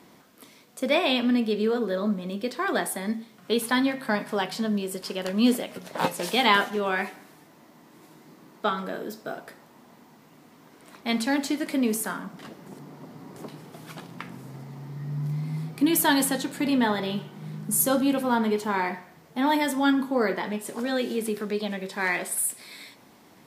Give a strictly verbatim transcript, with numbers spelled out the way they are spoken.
Today I'm going to give you a little mini guitar lesson based on your current collection of Music Together music. So get out your bongos book and turn to the Canoe Song. Canoe Song is such a pretty melody. It's so beautiful on the guitar. It only has one chord. That makes it really easy for beginner guitarists.